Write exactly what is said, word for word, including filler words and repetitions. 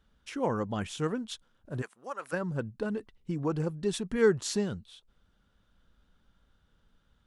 sure of my servants, and if one of them had done it, he would have disappeared since."